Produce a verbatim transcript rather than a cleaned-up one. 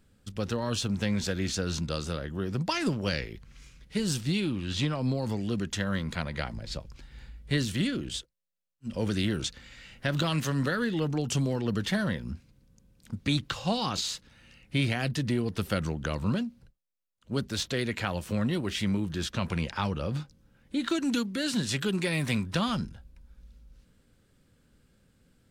but there are some things that he says and does that I agree with. And by the way, his views, you know, I'm more of a libertarian kind of guy myself. His views over the years have gone from very liberal to more libertarian because he had to deal with the federal government, with the state of California, which he moved his company out of. He couldn't do business. He couldn't get anything done.